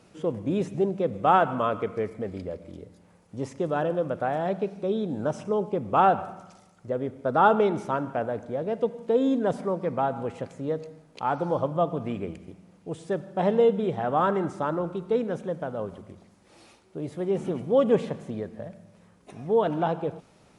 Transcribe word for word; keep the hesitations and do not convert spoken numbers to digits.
एक सौ बीस दिन के बाद माँ के पेट में दी जाती है, जिसके बारे में बताया है कि कई नस्लों के बाद जब इब्तिदा में इंसान पैदा किया गया तो कई नस्लों के बाद वो शख्सियत आदम और हव्वा को दी गई थी। उससे पहले भी हैवान इंसानों की कई नस्लें पैदा हो चुकी थी। तो इस वजह से वो जो शख्सियत है वो अल्लाह के